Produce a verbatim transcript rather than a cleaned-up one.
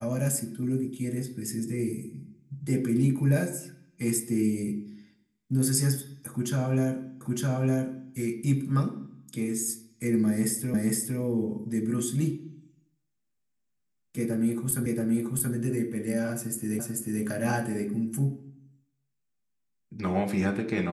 Ahora, si tú lo que quieres, pues es de, de películas, este, no sé si has escuchado hablar, escuchado hablar eh, Ip Man, que es el maestro, maestro de Bruce Lee, que también, justamente, también justamente de peleas este, de, este, de karate, de kung fu. No, fíjate que no,